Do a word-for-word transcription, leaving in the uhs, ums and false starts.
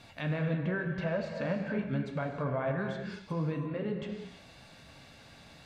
and have endured tests and treatments by providers who have admitted to